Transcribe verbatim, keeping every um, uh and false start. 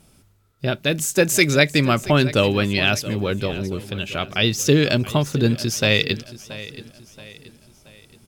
Yeah, that's that's exactly my point, though, when you ask me where Dortmund will finish up. I still am confident to say it